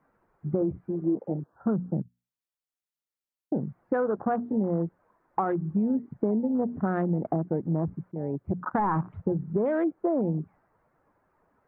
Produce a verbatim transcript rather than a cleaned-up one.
they see you in person. So the question is, are you spending the time and effort necessary to craft the very thing